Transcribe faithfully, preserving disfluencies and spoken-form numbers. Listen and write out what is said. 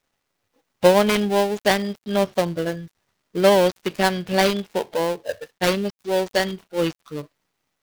Born in Wallsend, Northumberland, Laws began playing football at the famous Wallsend Boys Club.